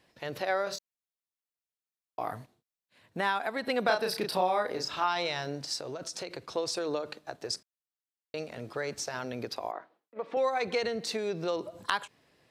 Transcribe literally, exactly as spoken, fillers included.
Pantera. Now, everything about this guitar is high-end, so let's take a closer look at this and great sounding guitar. Before I get into the actual